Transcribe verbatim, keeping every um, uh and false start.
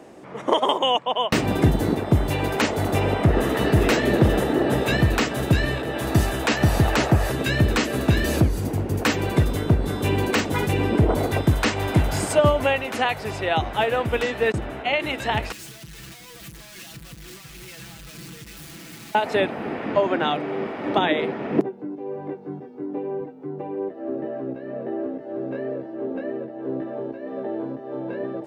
So many taxis here. I don't believe there's any taxis. That's it. Over and out. Bye.